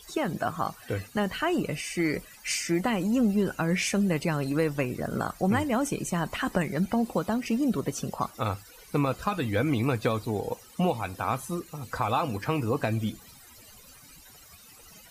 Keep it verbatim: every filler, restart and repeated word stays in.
骗的哈。对，那他也是时代应运而生的这样一位伟人了。我们来了解一下他本人，包括当时印度的情况啊。那么他的原名呢叫做莫罕达斯啊卡拉姆昌德甘地。